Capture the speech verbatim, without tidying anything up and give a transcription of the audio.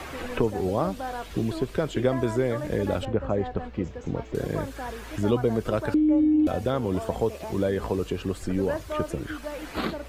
טוב או רע. הוא מוסיף כאן שגם בזה להשגחה יש תפקיד. זאת אומרת, זה לא באמת רק האדם, או לפחות אולי יכול להיות שיש לו סיוע כשצריך.